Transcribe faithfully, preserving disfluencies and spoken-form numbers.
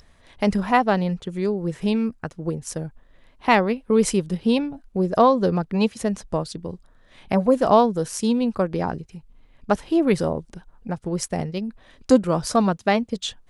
and to have an interview with him at Windsor. Harry received him with all the magnificence possible, and with all the seeming cordiality, but he resolved, notwithstanding, to draw some advantage